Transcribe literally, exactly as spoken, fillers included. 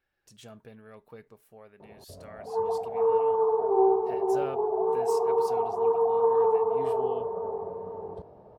to jump in real quick before the news starts and just give you a little heads up. This episode is a little bit longer than usual.